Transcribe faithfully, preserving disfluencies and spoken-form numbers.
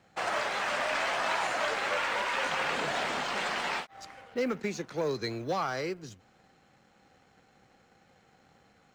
Name a piece of clothing wives